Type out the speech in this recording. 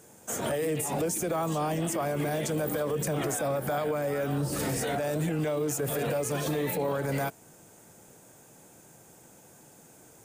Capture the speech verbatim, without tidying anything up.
It's listed online, so I imagine that they'll attempt to sell it that way, and then who knows if it doesn't move forward in that